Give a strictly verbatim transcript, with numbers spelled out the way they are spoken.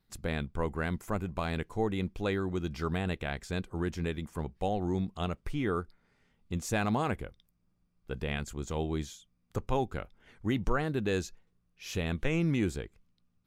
band program fronted by an accordion player with a Germanic accent originating from a ballroom on a pier in Santa Monica. The dance was always the polka, rebranded as champagne music.